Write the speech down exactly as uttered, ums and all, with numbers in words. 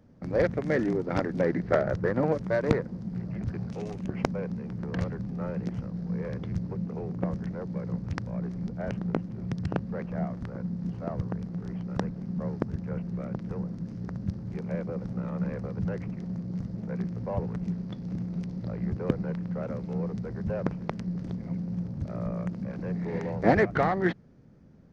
And they're familiar with one eighty-five. They know what that is. You could hold for spending to one ninety somewhere, and you put the whole Congress and everybody on the spot. If you asked us to stretch out that salary increase, and I think you probably are justified in doing it. Give half of it now and half of it next year. That is the following year. Uh, you're doing that to try to avoid a bigger deficit. Uh, and then go along. And if Congress